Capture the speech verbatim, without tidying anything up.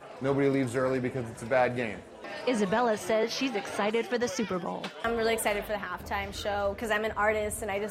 Nobody leaves early because it's a bad game. Isabella says she's excited for the Super Bowl. I'm really excited for the halftime show because I'm an artist and I just